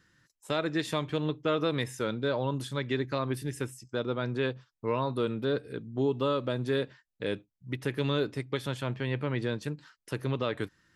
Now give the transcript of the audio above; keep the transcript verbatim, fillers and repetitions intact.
Sadece şampiyonluklarda Messi önde. Onun dışında geri kalan bütün istatistiklerde bence Ronaldo önde. E, Bu da bence e, bir takımı tek başına şampiyon yapamayacağın için takımı daha kötü.